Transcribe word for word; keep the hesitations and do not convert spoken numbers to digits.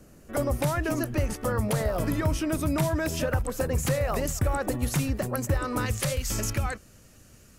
Gonna find him. He's a big sperm whale. The ocean is enormous. Shut up, we're setting sail. This scar that you see that runs down my face is scarred.